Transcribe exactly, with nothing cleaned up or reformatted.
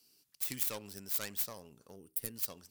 two songs in the same song, or ten songs